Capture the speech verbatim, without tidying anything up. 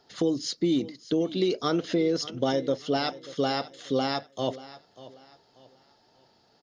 full speed, totally unfazed by the flap, flap, flap of